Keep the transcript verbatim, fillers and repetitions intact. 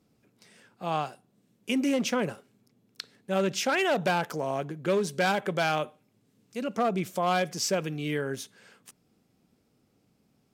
Uh, India and China. Now, the China backlog goes back about, it'll probably be five to seven years